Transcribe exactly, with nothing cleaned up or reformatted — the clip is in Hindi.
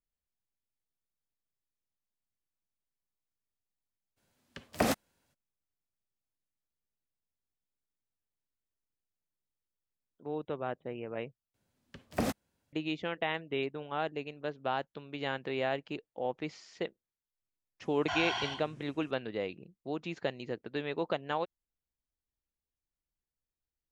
वो तो बात सही है भाई। एप्लीकेशन टाइम दे दूंगा, लेकिन बस बात तुम भी जानते हो यार कि ऑफिस से छोड़ के इनकम बिल्कुल बंद हो जाएगी, वो चीज कर नहीं सकता, तो मेरे को करना होगा।